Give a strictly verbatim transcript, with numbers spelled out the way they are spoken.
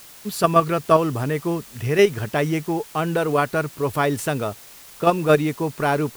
समग्र तौल भनेको धेरै घटाइएको अन्डर वाटर प्रोफाइलसँग कम गरिएको प्रारूप